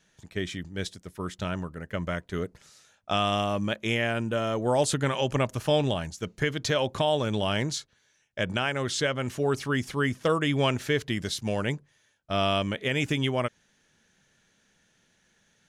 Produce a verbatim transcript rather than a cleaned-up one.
In case you missed it the first time, we're going to come back to it. Um, and uh, we're also going to open up the phone lines, the Pivotel call-in lines at nine oh seven, four three three, three one five oh this morning. Um, anything you want to